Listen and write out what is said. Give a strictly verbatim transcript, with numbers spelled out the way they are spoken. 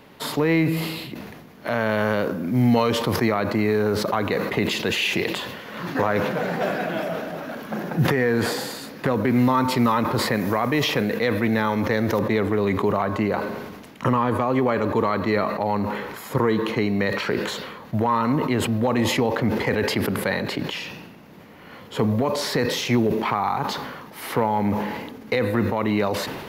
Uh, most of the ideas I get pitched as shit. Like, there's, there'll be ninety-nine percent rubbish, and every now and then there'll be a really good idea. And I evaluate a good idea on three key metrics. One is, what is your competitive advantage? So what sets you apart from everybody else?